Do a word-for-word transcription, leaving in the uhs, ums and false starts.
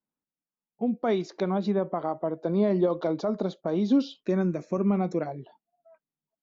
Un país que no hagi de pagar per tenir allò que els altres països tenen de forma natural.